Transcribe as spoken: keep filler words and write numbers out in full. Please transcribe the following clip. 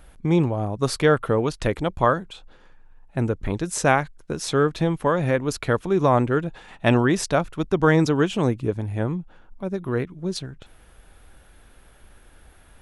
Meanwhile, the Scarecrow was taken apart, and the painted sack that served him for a head was carefully laundered and restuffed with the brains originally given him by the Great Wizard.